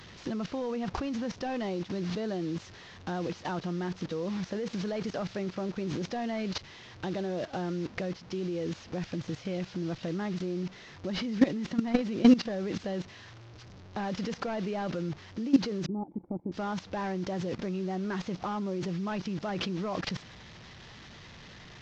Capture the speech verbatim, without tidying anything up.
Number four, we have Queens of the Stone Age with Villains, uh, which is out on Matador. So this is the latest offering from Queens of the Stone Age. I'm going to um, go to Delia's references here from the Ruffalo magazine, where she's written this amazing intro which says, Uh, to describe the album, legions march across a vast barren desert, bringing their massive armories of mighty Viking rock to